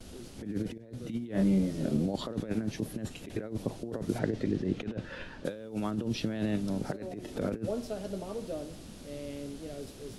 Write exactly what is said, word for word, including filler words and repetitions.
في الفيديوهات دي. يعني مؤخرا بقينا نشوف ناس كتير قوي فخوره بالحاجات اللي زي كده وما عندهمش مانع انه الحاجات دي تتعرض.